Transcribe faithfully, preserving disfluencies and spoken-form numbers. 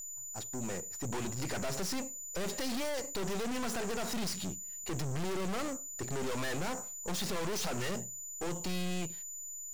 ας πούμε, στην πολιτική κατάσταση, έφταιγε το ότι δεν είμαστε αρκετά θρήσκοι και την πλήρωναν τεκμηριωμένα όσοι θεωρούσαν ότι